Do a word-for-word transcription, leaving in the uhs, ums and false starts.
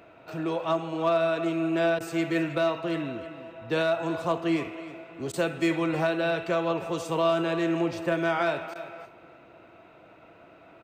أكل أموال الناس بالباطل داء خطير يسبب الهلاك والخسران للمجتمعات.